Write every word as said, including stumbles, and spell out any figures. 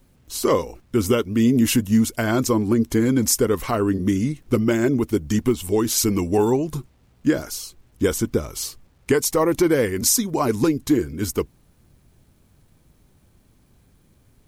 So, does that mean you should use ads on LinkedIn instead of hiring me, the man with the deepest voice in the world? Yes. Yes, it does. Get started today and see why LinkedIn is the